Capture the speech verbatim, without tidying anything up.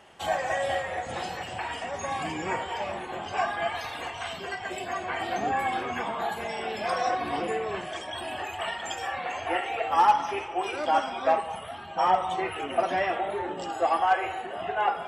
यदि आपके कोई साथी दर्द आपसे बिछड़ गए हो तो हमारे सूचना